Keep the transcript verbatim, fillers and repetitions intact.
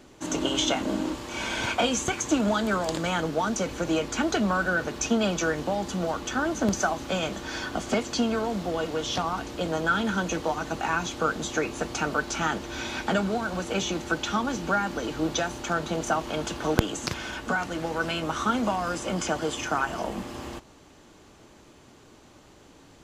investigation. A sixty-one-year-old man wanted for the attempted murder of a teenager in Baltimore turns himself in. A fifteen-year-old boy was shot in the nine hundred block of Ashburton Street September tenth, and a warrant was issued for Thomas Bradley, who just turned himself into police. Bradley will remain behind bars until his trial.